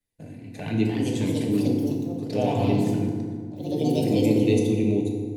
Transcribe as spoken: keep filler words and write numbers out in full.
كان عندي بلاي ستيشن اتنين، كنت بلعب عليه في ال- في البلاي ستوري مود.